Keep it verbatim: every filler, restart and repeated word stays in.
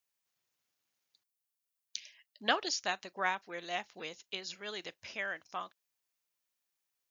Notice that the graph we're left with is really the parent function.